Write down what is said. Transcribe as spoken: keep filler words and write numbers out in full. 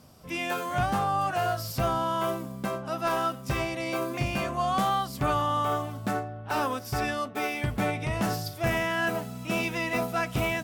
You wrote a song about dating me was wrong. I would still be your biggest fan, even if I can't